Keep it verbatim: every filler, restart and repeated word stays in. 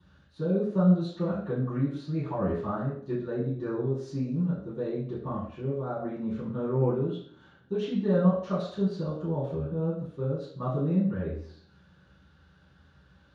So thunderstruck and grievously horrified did Lady Dilworth seem at the vague departure of Irene from her orders, that she dare not trust herself to offer her the first motherly embrace.